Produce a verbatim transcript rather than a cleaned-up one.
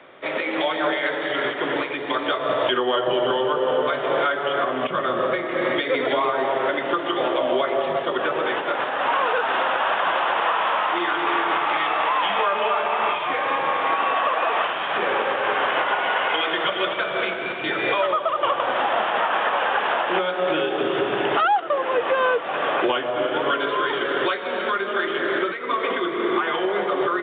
think all your answers are just completely fucked up. You know why I pulled you over? I, I, I'm trying to think maybe why. I mean, first of all, I'm white, so it doesn't make sense. Weird. And you are black. Shit. Shit. So like a couple of chess pieces here. Oh. Not good. Oh my God. License and registration. License and registration. The thing about me too is I always, I'm very